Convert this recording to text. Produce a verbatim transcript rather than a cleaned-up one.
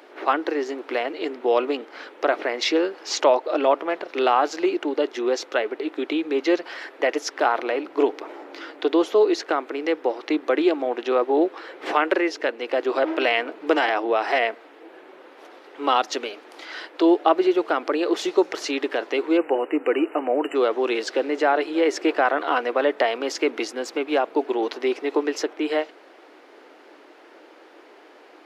fundraising plan involving preferential stock allotment largely to the U S private equity major that is Carlyle Group। तो दोस्तों इस company ने बहुत ही बड़ी amount जो है वो फंड रेज करने का जो है प्लान बनाया हुआ है मार्च में। तो अब ये जो कंपनी है उसी को प्रोसीड करते हुए बहुत ही बड़ी अमाउंट जो है वो रेज करने जा रही है। इसके कारण आने वाले टाइम में इसके बिजनेस में भी आपको ग्रोथ देखने को मिल सकती है।